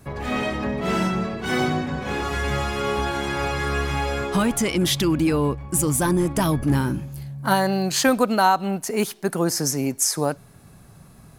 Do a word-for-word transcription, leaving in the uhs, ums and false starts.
Heute im Studio Susanne Daubner. Einen schönen guten Abend. Ich begrüße Sie zur